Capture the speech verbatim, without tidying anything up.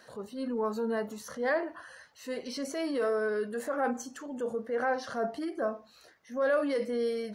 ville ou en zone industrielle. J'essaye euh, de faire un petit tour de repérage rapide. Je vois là où il y a des,